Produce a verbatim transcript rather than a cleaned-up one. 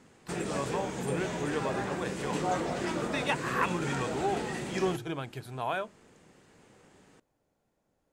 들어서 문을 돌려받으려고 했죠. 근데 이게 아무리 들러도 이런 소리만 계속 나와요.